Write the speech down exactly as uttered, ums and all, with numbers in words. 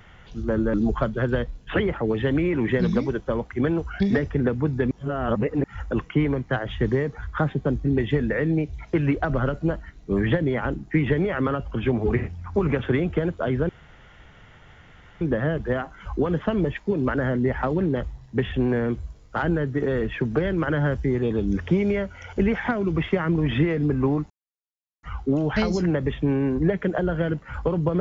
المخابز هذا صحيح هو جميل وجانب لابد التوقي منه، لكن لابد من بان القيمه نتاع الشباب خاصه في المجال العلمي اللي ابهرتنا جميعا في جميع مناطق الجمهوريه، والقصرين كانت ايضا لها باع. وانا ثم شكون معناها اللي حاولنا باش عندنا شبان معناها في الكيمياء اللي يحاولوا باش يعملوا جيل من الاول، وحاولنا باش لكن الله غالب ربما